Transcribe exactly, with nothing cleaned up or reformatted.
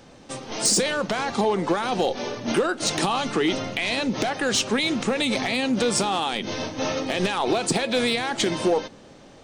Sayre Backhoe and Gravel, Gertz Concrete, and Becker Screen Printing and Design. And now let's head to the action for